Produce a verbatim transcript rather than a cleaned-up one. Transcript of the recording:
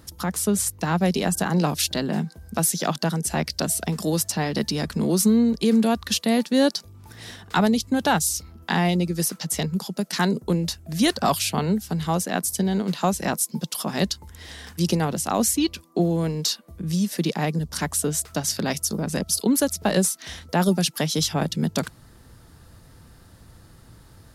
Praxis dabei die erste Anlaufstelle, was sich auch daran zeigt, dass ein Großteil der Diagnosen eben dort gestellt wird. Aber nicht nur das. Eine gewisse Patientengruppe kann und wird auch schon von Hausärztinnen und Hausärzten betreut. Wie genau das aussieht und wie für die eigene Praxis das vielleicht sogar selbst umsetzbar ist, darüber spreche ich heute mit Doktor